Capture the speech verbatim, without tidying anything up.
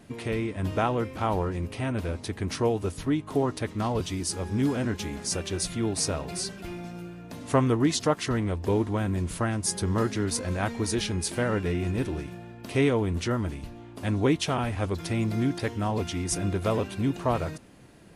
K and Ballard Power in Canada to control the three core technologies of new energy such as fuel cells. From the restructuring of Baudouin in France to mergers and acquisitions, Faraday in Italy, K O in Germany, and Weichai have obtained new technologies and developed new products.